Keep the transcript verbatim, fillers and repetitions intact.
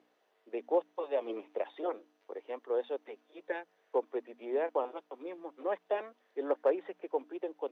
de costos de administración. Por ejemplo, eso te quita competitividad cuando estos mismos no están en los países que compiten con